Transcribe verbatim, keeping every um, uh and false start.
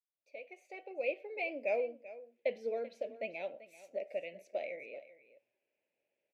Take a step away from it and go absorb something else that could inspire you.